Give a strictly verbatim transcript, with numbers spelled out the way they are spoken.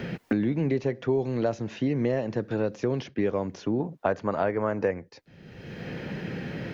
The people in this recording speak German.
Lügendetektoren lassen viel mehr Interpretationsspielraum zu, als man allgemein denkt.